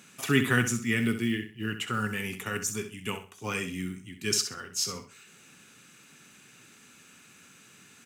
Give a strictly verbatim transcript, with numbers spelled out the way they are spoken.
three cards at the end of the, your turn. Any cards that you don't play, you you discard. So